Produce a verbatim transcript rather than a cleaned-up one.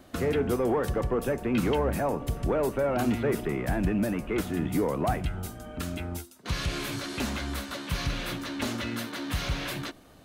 Catered to the work of protecting your health, welfare, and safety, and in many cases, your life.